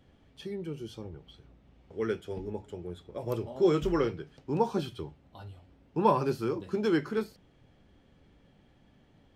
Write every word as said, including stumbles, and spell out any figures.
책임져 줄 사람이 없어요. 원래 저 음악 전공했었고, 아 맞아, 어. 그거 여쭤보려고 했는데 음악 하셨죠? 아니요. 음악 안 했어요? 네. 근데 왜 크레스